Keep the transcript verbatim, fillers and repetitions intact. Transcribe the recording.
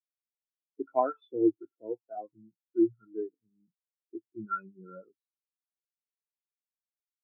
The car sold for twelve thousand three hundred sixty-nine euros.